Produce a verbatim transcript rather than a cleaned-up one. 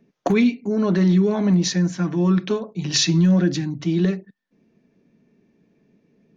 Qui uno degli uomini senza volto, il signore gentile